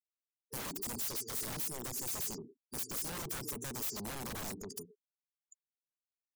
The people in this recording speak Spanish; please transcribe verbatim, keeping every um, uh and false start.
Los especialistas en veces así, especialmente enfocados en el mundo de la cultura.